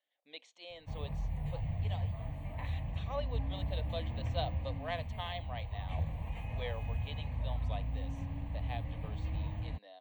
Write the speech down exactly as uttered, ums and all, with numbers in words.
mixed in, so it's, but, you know, Hollywood really could have fudged this up, but we're at a time right now where we're getting films like this that have diversity in them.